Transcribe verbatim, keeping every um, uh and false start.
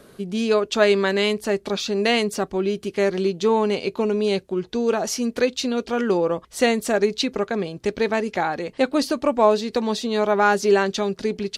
Di Dio, cioè immanenza e trascendenza, politica e religione, economia e cultura si intreccino tra loro, senza reciprocamente prevaricare. E a questo proposito Monsignor Ravasi lancia un triplice